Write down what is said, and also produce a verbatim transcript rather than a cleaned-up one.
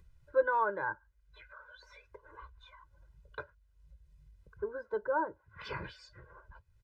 banana. You will see the future. It was the gun. Yes.